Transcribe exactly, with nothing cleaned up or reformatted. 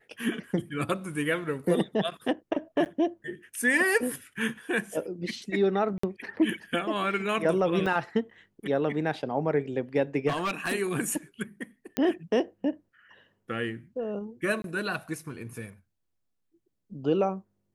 ليوناردو دي كابريو بكل فخر. سيف. مش ليوناردو. اه ليوناردو يلا خلاص. بينا ع- يلا بينا عشان عمر اللي بجد جه. عمر حي وصل. طيب كم ضلع في جسم الإنسان؟ ضلع